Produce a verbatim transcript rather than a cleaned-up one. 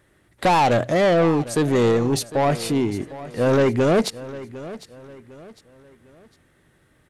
Cara, é, o- você vê, um esporte elegante,